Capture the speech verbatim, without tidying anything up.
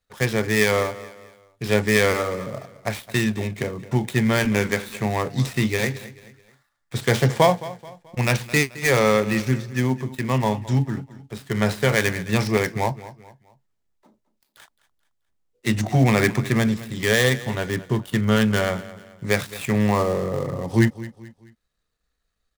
Après, j'avais euh, j'avais euh, acheté donc euh, Pokémon version euh, X et Y. Parce qu'à chaque fois, on achetait euh, les jeux vidéo Pokémon en double. Parce que ma sœur, elle aimait bien jouer avec moi. Et du coup, on avait Pokémon X Y, on avait Pokémon euh, version euh, rue.